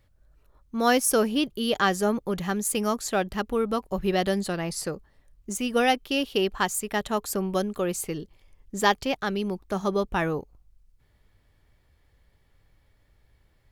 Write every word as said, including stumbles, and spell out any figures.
মই শ্বহীদ ই আজম উধাম সিঙক শ্ৰদ্ধাপূৰ্বক অভিবাদন জনাইছো, যিগৰাকীয়ে সেই ফাঁচীকাঠক চুম্বন কৰিছিল যাতে আমি মুক্ত হ'ব পাৰো।